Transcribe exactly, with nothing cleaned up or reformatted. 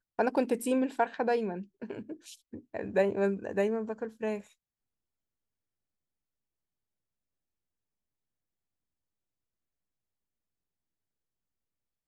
انا كنت تيم الفرخة دايما. دايما دايما باكل فراخ.